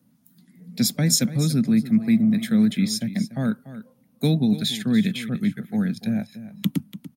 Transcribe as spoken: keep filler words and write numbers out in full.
Despite supposedly completing the trilogy's second part, Gogol destroyed it shortly before his death.